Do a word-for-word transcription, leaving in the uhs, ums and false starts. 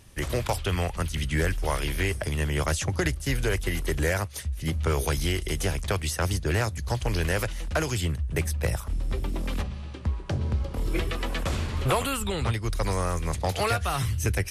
les comportements individuels pour arriver à une amélioration collective de la qualité de l'air. Philippe Royer est directeur du service de l'air du canton de Genève, à l'origine d'Experts. Dans deux secondes. On l'écoutera dans un instant. On l'a pas.